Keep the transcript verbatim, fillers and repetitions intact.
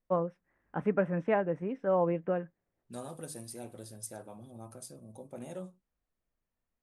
Así presencial, decís, o virtual. No, no, presencial, presencial. Vamos a una casa de un compañero